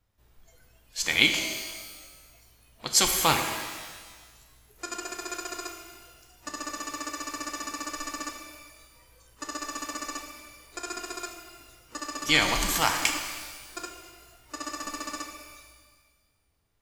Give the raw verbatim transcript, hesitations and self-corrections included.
Snake? What's so funny? Yeah, what the fuck?